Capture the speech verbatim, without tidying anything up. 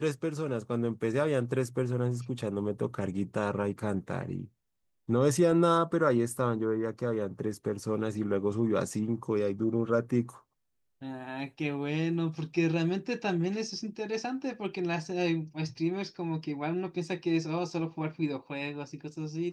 Tres personas. Cuando empecé habían tres personas escuchándome tocar guitarra y cantar y no decían nada, pero ahí estaban. Yo veía que habían tres personas y luego subió a cinco y ahí duró un ratico. Ah, qué bueno, porque realmente también eso es interesante, porque en las eh, streamers como que igual uno piensa que es oh, solo jugar videojuegos y cosas así,